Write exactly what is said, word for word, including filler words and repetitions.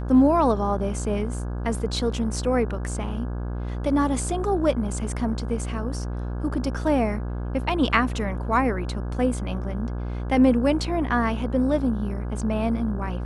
The moral of all this is, as the children's storybooks say, that not a single witness has come to this house who could declare, if any after inquiry took place in England, that Midwinter and I had been living here as man and wife.